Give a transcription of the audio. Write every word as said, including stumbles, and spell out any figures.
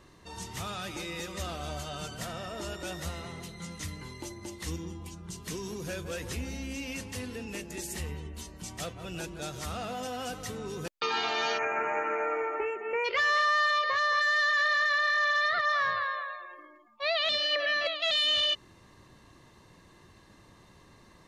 हाँ ये वादा रहा, तू तू है वही दिल ने जिसे अपना कहा, तू है